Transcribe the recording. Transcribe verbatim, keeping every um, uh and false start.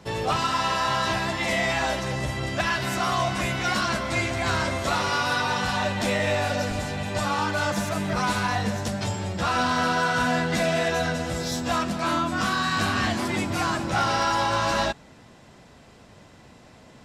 Five years, that's all we got. We got five years. What a surprise. Five years stuck on my eyes. We got five.